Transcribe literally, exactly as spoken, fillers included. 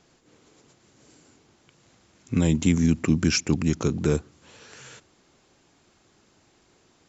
найди в ютубе что где когда